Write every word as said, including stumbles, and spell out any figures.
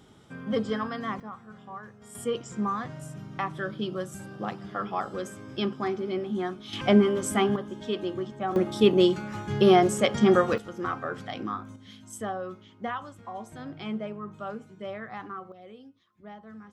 The gentleman that got her heart six months after he was, like, her heart was implanted into him. And then the same with the kidney. We found the kidney in September, which was my birthday month. So that was awesome. And they were both there at my wedding. Rather, my